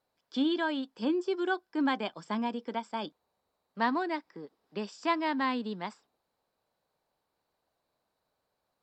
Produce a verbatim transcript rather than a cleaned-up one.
黄色い点字ブロックまでお下がりください。まもなく列車が参ります。